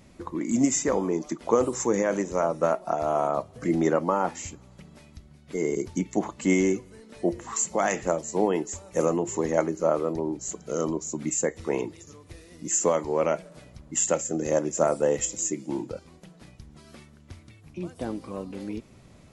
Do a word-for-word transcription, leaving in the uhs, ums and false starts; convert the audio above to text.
Inicialmente, quando foi realizada a primeira marcha, é, e por que ou por quais razões ela não foi realizada nos anos subsequentes e só agora está sendo realizada esta segunda? Então, Claudemir,